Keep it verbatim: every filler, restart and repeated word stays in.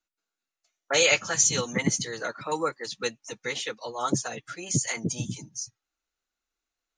Lay ecclesial ministers are co-workers with the bishop alongside priests and deacons.